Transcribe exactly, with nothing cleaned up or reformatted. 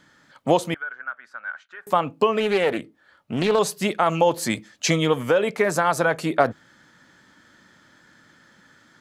ôsmy verš je napísané: a Štefan plný viery, milosti a moci činil veľké zázraky a